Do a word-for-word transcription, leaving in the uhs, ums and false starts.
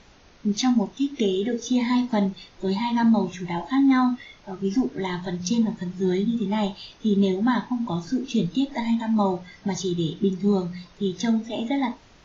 Trong một thiết kế được chia hai phần với hai gam màu chủ đạo khác nhau, ví dụ là phần trên và phần dưới như thế này, thì nếu mà không có sự chuyển tiếp giữa hai gam màu mà chỉ để bình thường thì trông sẽ rất là